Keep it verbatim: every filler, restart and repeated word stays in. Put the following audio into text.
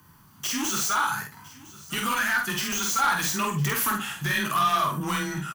choose a side. You're going to have to choose a side. It's no different than uh, when